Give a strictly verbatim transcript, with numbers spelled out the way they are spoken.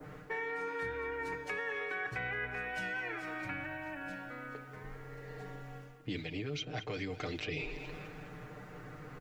Bienvenidos a Código Country.